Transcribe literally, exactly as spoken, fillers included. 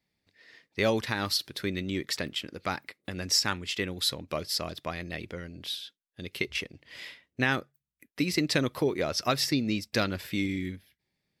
The old house between the new extension at the back, and then sandwiched in also on both sides by a neighbour and, and a kitchen. Now, these internal courtyards, I've seen these done a few